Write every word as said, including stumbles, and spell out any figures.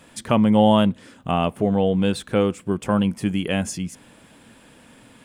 coming on, uh, former Ole Miss coach returning to the S E C.